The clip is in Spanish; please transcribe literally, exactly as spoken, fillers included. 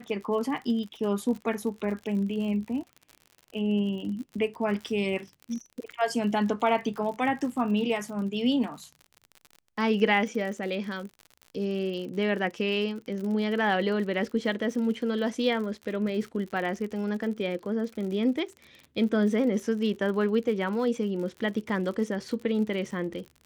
cualquier cosa y quedo súper, súper pendiente eh, de cualquier situación, tanto para ti como para tu familia, son divinos. Ay, gracias, Aleja. Eh, de verdad que es muy agradable volver a escucharte. Hace mucho no lo hacíamos, pero me disculparás que tengo una cantidad de cosas pendientes. Entonces en estos días vuelvo y te llamo y seguimos platicando, que está súper interesante.